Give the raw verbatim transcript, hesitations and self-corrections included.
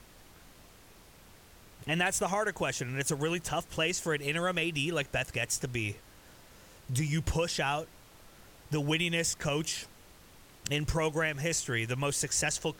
And that's the harder question, and it's a really tough place for an interim A D like Beth Goetz to be. Do you push out the winningest coach in program history, the most successful